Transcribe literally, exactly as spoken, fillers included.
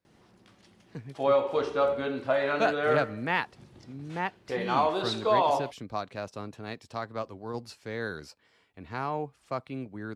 Foil pushed up good and tight under but there. We have Matt. Matt T okay, now this from skull. The Great Deception podcast on tonight to talk about the World's Fairs and how fucking weird